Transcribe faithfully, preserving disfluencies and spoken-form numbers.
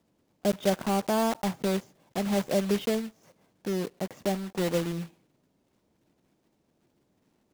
a Jakarta office and has ambitions to expand globally.